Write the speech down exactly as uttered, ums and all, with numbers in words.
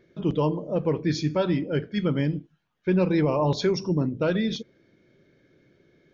a tothom a participar-hi activament fent arribar els seus comentaris